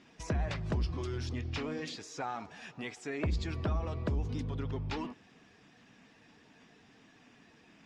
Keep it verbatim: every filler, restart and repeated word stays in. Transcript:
serek w łóżku, już nie czuję się sam. Nie chcę iść już do lodówki po drugą but.